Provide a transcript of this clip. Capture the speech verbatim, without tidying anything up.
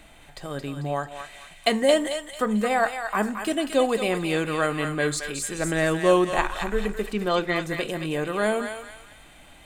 fertility more. And then from there, I'm going to go with amiodarone in most cases. I'm going to load that one hundred fifty milligrams of amiodarone